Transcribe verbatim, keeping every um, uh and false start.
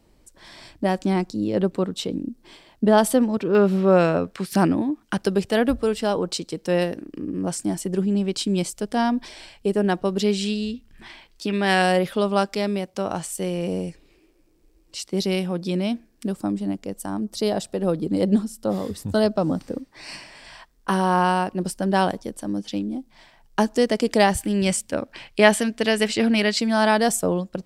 dát nějaké doporučení. Byla jsem v Pusanu a to bych teda doporučila určitě. To je vlastně asi druhý největší město tam. Je to na pobřeží. Tím rychlovlakem je to asi čtyři hodiny. Doufám, že nekecám. Tři až pět hodin. Jedno z toho, už to nepamatuju. A, nebo se tam dá letět samozřejmě. A to je taky krásné město. Já jsem teda ze všeho nejradši měla ráda Soul,